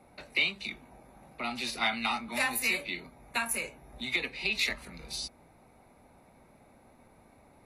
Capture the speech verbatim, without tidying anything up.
Thank you, but I'm just, I'm not going That's to tip it. you. That's it. You get a paycheck from this.